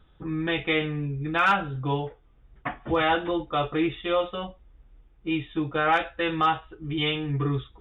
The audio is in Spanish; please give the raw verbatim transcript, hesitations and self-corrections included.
mecenazgo fue algo caprichoso y su carácter más bien brusco.